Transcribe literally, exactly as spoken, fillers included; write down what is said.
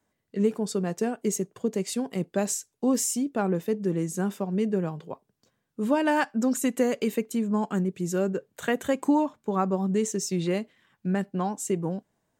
les consommateurs et cette protection, elle passe aussi par le fait de les informer de leurs droits. Voilà, donc c'était effectivement un épisode très très court pour aborder ce sujet. Maintenant, c'est bon,